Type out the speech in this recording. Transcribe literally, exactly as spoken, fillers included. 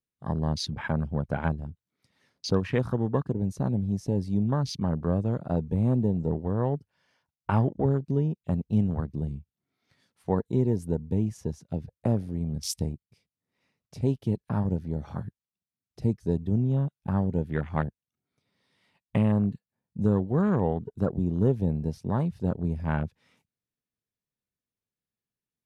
Allah subhanahu wa ta'ala. So Shaykh Abu Bakr bin Salim, he says, you must, my brother, abandon the world outwardly and inwardly, for it is the basis of every mistake. Take it out of your heart. Take the dunya out of your heart. And the world that we live in, this life that we have,